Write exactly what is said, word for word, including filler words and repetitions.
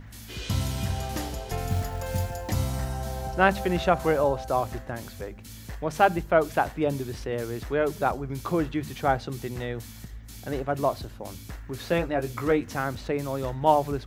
It's nice to finish off where it all started, thanks Vic. Well, sadly folks, that's the end of the series. We hope that we've encouraged you to try something new, and that you've had lots of fun. We've certainly had a great time seeing all your marvellous